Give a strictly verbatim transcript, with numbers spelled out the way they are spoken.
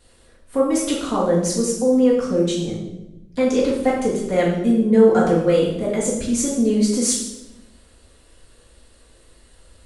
For Mister Collins was only a clergyman, and it affected them in no other way than as a piece of news to